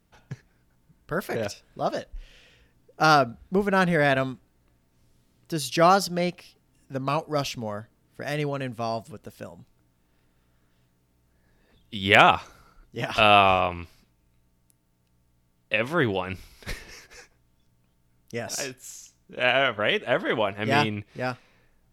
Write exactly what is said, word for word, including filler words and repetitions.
Perfect. Yeah. Love it. Um, moving on here, Adam. Does Jaws make the Mount Rushmore for anyone involved with the film? Yeah. Yeah. Um, everyone. Yes. It's uh, right. Everyone. I yeah. mean, yeah.